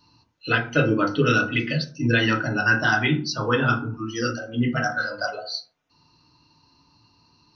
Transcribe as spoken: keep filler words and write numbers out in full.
L'acta d'obertura de pliques tindrà lloc en la data hàbil següent a la conclusió del termini per a presentar-les.